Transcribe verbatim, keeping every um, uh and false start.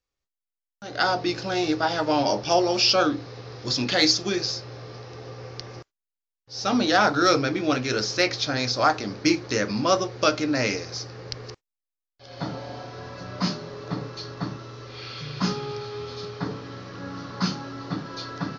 I think I'll be clean if I have on a polo shirt with some K-Swiss. Some of y'all girls make me want to get a sex change so I can beat that motherfucking ass.